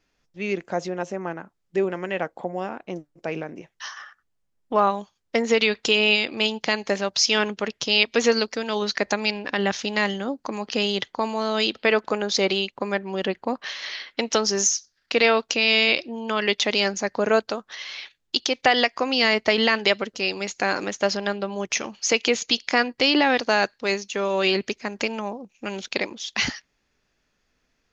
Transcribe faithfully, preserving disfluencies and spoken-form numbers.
vivir casi una semana de una manera cómoda en Tailandia. Wow, en serio que me encanta esa opción porque pues es lo que uno busca también a la final, ¿no? Como que ir cómodo y pero conocer y comer muy rico. Entonces, creo que no lo echaría en saco roto. ¿Y qué tal la comida de Tailandia? Porque me está, me está sonando mucho. Sé que es picante y la verdad, pues yo y el picante no, no nos queremos.